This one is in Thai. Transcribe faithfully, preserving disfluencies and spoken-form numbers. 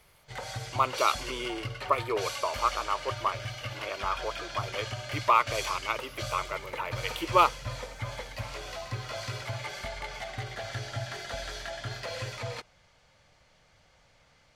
มันจะมีประโยชน์ต่อพรรคอนาคตใหม่ในอนาคตหรือไม่ในพี่ปาร์คในฐานะที่ติดตามการเมืองไทยมาเนี่ยคิดว่า